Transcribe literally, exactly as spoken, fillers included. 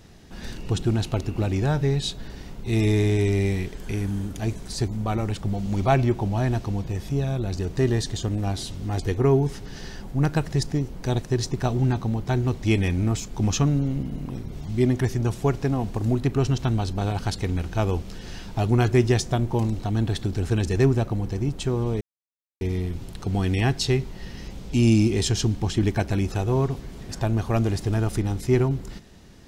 pues tiene unas particularidades, eh, eh, hay valores como muy value, como A E N A, como te decía, las de hoteles, que son las más de growth. Una característica, característica una como tal no tienen, no, como son, vienen creciendo fuerte, no, por múltiplos no están más bajas que el mercado. Algunas de ellas están con también reestructuraciones de deuda, como te he dicho, eh, como N H, y eso es un posible catalizador. Están mejorando el escenario financiero.